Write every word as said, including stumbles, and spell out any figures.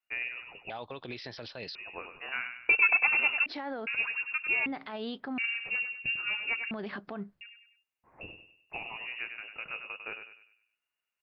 Ya, creo que le dicen salsa de soya. Escuchado ahí como, como de Japón.